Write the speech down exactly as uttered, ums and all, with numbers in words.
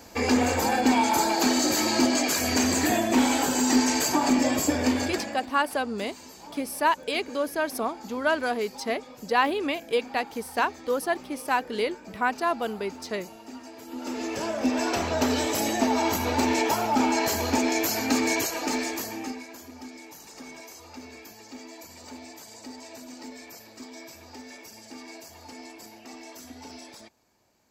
किछु कथासभमे खिस्सा एक दोसरसँ जुड़ल रहैत छै, जाहिमे एकटा खिस्सा दोसर खिस्साक लेल ढाँचा बनबैत छै।